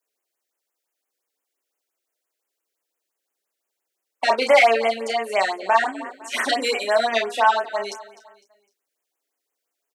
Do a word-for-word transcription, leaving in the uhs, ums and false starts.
Ya, bir de evleneceğiz yani. Ben, yani, inanamıyorum şu an, hani